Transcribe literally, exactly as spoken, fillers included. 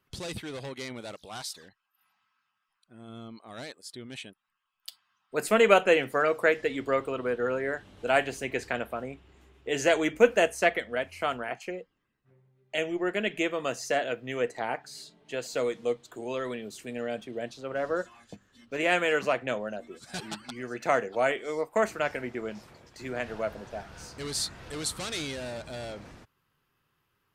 play through the whole game without a blaster. Um, all right, let's do a mission. What's funny about that Inferno crate that you broke a little bit earlier, that I just think is kind of funny, is that we put that second wrench on Ratchet, and we were going to give him a set of new attacks, just so it looked cooler when he was swinging around two wrenches or whatever. But the animator was like, no, we're not doing that. You, you're retarded. Why? Of course we're not going to be doing two-handed weapon attacks. It was, it was funny. Uh, uh,